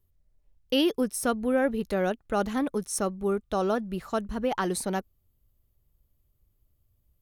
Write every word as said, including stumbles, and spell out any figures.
এই উৎসৱবোৰৰ ভিতৰত প্ৰধান উৎসৱবোৰ তলত বিশদভাৱে আলোচনা কৰা হৈছে।